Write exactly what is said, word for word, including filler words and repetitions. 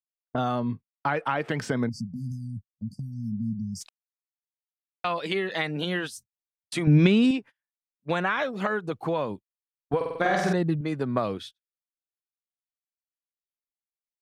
Um, I, I think Simmons. Oh, here and here's to me, when I heard the quote, what fascinated me the most